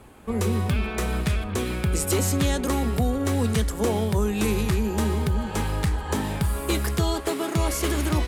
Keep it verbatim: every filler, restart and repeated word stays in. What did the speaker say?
Здесь нет другу, нет воли, и кто-то бросит вдруг